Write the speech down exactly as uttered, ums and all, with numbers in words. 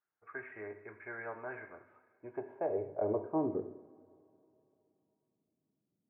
appreciate imperial measurements. You could say I'm a convert.